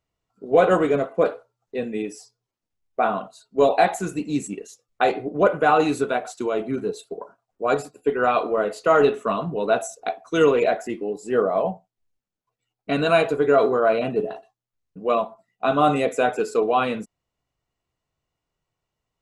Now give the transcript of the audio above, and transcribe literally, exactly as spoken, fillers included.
what are we going to put in these bounds? Well, X is the easiest. I, what values of X do I do this for? Well, I just have to figure out where I started from. Well, that's clearly X equals zero. And then I have to figure out where I ended at. Well, I'm on the X-axis, so Y and